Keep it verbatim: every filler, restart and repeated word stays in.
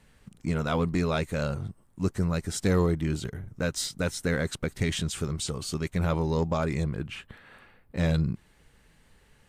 you know, that would be like a looking like a steroid user. That's that's their expectations for themselves, so they can have a low body image. And